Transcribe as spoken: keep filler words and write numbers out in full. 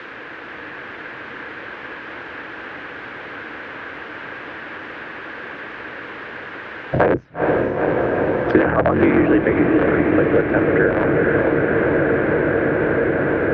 How long do you usually take it? Like what temperature?